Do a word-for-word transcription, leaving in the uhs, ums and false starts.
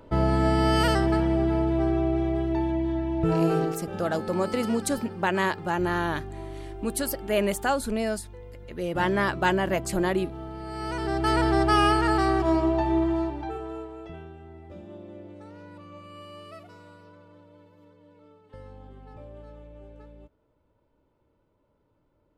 El sector automotriz, muchos van a, van a, muchos de, en Estados Unidos eh, van a, van a reaccionar y